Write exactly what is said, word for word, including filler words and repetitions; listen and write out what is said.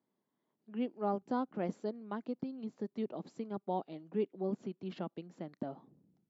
Gibraltar Crescent Marketing Institute of Singapore and Great World City Shopping Centre